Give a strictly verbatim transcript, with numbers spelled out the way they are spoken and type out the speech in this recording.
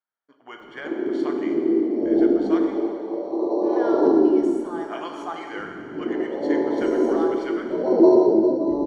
With Jen Psaki. Is it Psaki? No, the P is silent. I know there's an E there. Look, if you can say Pacific for Pacific.